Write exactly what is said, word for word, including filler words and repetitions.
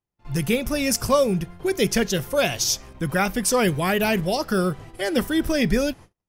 The gameplay is cloned with a touch of fresh, the graphics are a wide-eyed walker, and the free playability